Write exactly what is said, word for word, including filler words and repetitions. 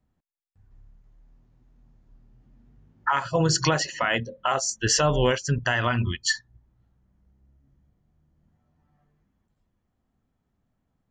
Ahom is classified as the Southwestern Tai language.